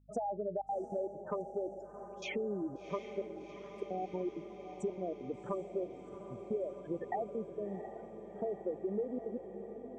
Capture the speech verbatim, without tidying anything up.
talking about, you know, the perfect tree, the perfect family dinner, the perfect gift, with everything perfect. And maybe